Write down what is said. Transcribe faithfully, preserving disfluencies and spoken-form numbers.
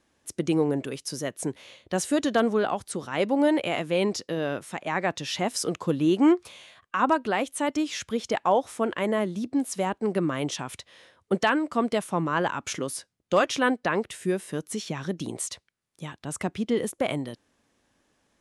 Bedingungen durchzusetzen. Das führte dann wohl auch zu Reibungen. Er erwähnt äh, verärgerte Chefs und Kollegen. Aber gleichzeitig spricht er auch von einer liebenswerten Gemeinschaft. Und dann kommt der formale Abschluss. Deutschland dankt für vierzig Jahre Dienst. Ja, das Kapitel ist beendet.